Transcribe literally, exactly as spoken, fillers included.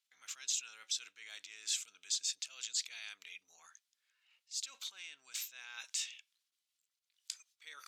My friends, to another episode of Big Ideas from the Business Intelligence Guy. I'm Nate Moore. Still playing with that pair